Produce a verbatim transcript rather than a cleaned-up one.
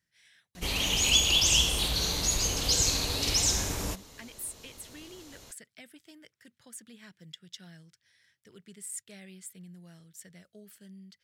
And it's it really looks at everything that could possibly happen to a child that would be the scariest thing in the world. So they're orphaned,